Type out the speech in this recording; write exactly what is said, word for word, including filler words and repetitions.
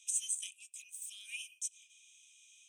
that you can find.